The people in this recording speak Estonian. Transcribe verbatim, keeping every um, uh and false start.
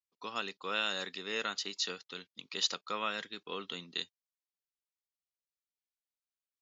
Kohaliku aja järgi veerand seitse õhtul ning kestab kava järgi pool tundi.